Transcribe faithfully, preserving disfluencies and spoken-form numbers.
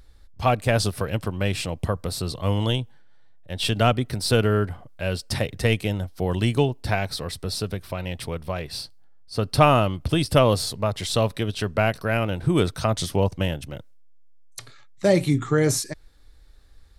podcast is for informational purposes only and should not be considered as ta- taken for legal, tax, or specific financial advice. So, Tom, please tell us about yourself, give us your background, and who is Conscious Wealth Management? Thank you, Chris.